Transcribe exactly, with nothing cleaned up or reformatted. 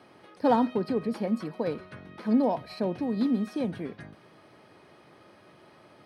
特朗普就职前集会承诺守住移民限制。